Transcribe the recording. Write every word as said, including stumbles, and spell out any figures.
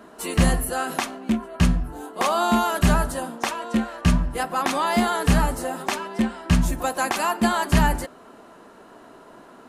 Tidetza, oh dja dja, y'a pas moyen dja dja, j'suis pas ta cata dja dja.